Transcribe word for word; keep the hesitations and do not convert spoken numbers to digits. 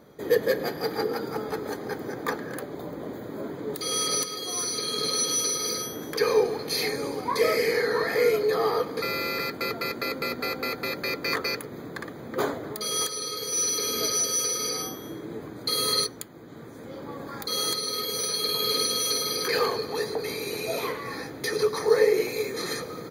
Don't you dare hang up. Come with me to the grave.